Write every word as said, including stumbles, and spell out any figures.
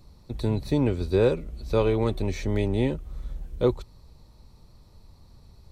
n tinebdar, taɣiwant n Cmini akked